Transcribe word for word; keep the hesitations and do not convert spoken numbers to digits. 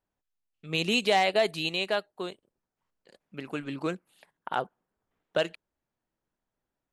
मिल ही जाएगा जीने का कोई। बिल्कुल बिल्कुल। आप पर